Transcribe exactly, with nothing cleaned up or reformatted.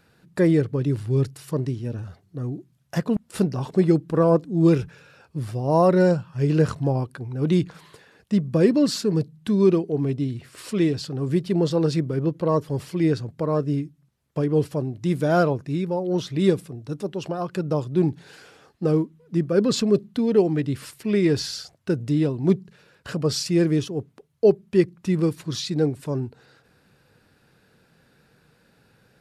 kuier by die woord van die Here. Nou, ek wil vandag met jou praat oor ware heiligmaking. Nou die Die Bybelse metode om met die vlees, en nou weet jy mos al as die Bybel praat van vlees, dan praat die Bybel van die wêreld, hier waar ons leef, en dit wat ons maar elke dag doen. Nou, die Bybelse metode om met die vlees te deel, moet gebaseer wees op objektiewe voorsiening van